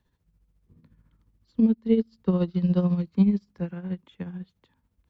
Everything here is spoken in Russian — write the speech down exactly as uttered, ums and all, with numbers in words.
смотреть сто один далматинец вторая часть